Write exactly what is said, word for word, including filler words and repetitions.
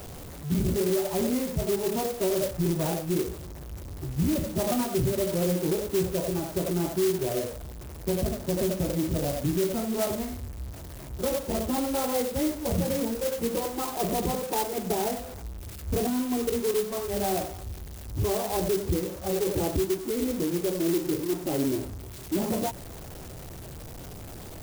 जीवनले अहिले सकेको छ तर दुर्भाग्य जे सपना देखेर गरेको हो त्यो सपना चकनाचुर भयो। कतै कतै सर्भिसलाई विवेचन गर्ने र प्रचण्डलाई चाहिँ कसरी उनको चुनावमा असफल पार्ने बाहेक प्रधानमन्त्रीको रूपमा मेरा सह अध्यक्ष अर्को साथीको केही भूमिका मैले देख्न पाइनँ।